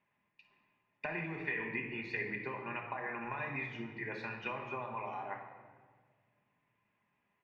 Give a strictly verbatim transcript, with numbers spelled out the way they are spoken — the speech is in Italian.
Tali due feudi, in seguito, non appaiono mai disgiunti da San Giorgio a Molara.